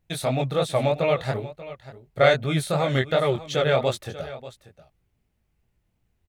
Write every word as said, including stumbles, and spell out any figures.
ସମୁଦ୍ର ସମତଳଠାରୁ ପ୍ରାୟ ଦୁଇଶହ ମିଟର ଉଚ୍ଚରେ ଅବସ୍ଥିତ ।